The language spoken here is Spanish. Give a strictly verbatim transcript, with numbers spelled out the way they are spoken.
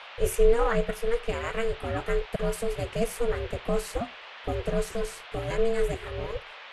Y si no, hay personas que agarran y colocan trozos de queso mantecoso con trozos, con láminas de jamón